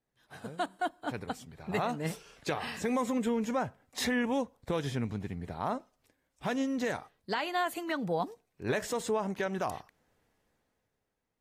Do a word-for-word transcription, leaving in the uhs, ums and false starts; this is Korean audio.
잘 들었습니다. 네네. 자, 생방송 좋은 주말 칠 부 도와주시는 분들입니다. 환인제약, 라이나 생명보험, 렉서스와 함께합니다.